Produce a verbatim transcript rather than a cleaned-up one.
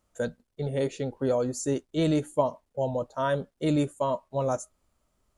fait in Haitian Creole, you say elephant. One more time, elephant. One last